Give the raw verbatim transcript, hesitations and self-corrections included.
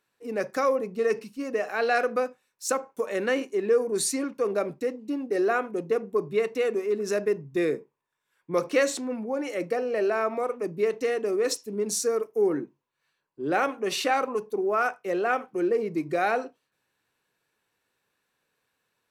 ina kawri gila kikiɗe alarba sappo e nayi e lewru silto ngam teddinde laamɗo debbo biyeteɗo Elizabeth deux mo kesmum woni e galle laamorɗo biyeteɗo Westminster Hall. Laamɗo Charles trois e laamɗo leydi Gal